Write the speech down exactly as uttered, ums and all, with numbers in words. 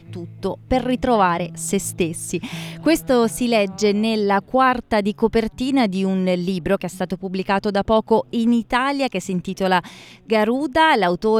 tutto per ritrovare se stessi. Questo si legge nella quarta di copertina di un libro che è stato pubblicato da poco in Italia, che si intitola Garuda. L'autore